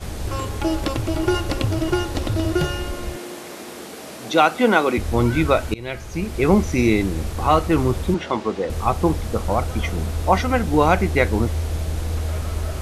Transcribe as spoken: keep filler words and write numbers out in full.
জাতীয় নাগরিক পঞ্জি বা এনআরসি এবং সিএএ নিয়ে ভারতের মুসলিম সম্প্রদায় আতঙ্কিত হওয়ার কিছু নেই। অসমের গুয়াহাটিতে এক